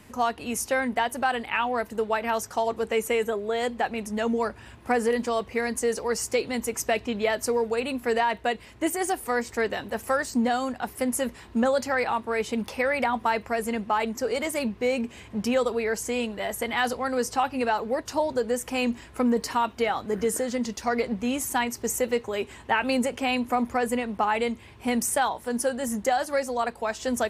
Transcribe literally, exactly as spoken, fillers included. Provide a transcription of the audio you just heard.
O'clock Eastern. That's about an hour after the White House called what they say is a lid. That means no more presidential appearances or statements expected yet. So we're waiting for that. But this is a first for them. The first known offensive military operation carried out by President Biden. So it is a big deal that we are seeing this. And as Orrin was talking about, we're told that this came from the top down. The decision to target these sites specifically. That means it came from President Biden himself. And so this does raise a lot of questions like